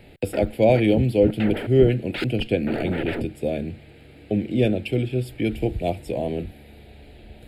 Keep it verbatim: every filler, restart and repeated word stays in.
Das Aquarium sollte mit Höhlen und Unterständen eingerichtet sein, um ihr natürliches Biotop nachzuahmen.